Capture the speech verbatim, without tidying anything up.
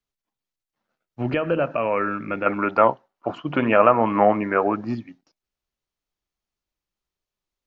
Vous gardez la parole, madame Le Dain, pour soutenir l'amendement numéro dix-huit.